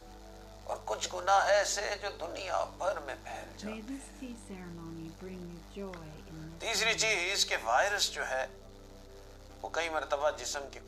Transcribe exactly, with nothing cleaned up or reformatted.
और कुछ गुनाह ऐसे जो दुनिया भर में फैल जाते हैं। तीसरी चीज के वायरस जो है वो कई मरतबा जिस्म के